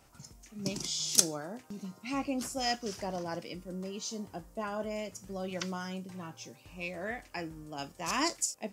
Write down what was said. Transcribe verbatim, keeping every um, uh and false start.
to make sure. We've got the packing slip. We've got a lot of information about it. Blow your mind, not your hair. I love that. I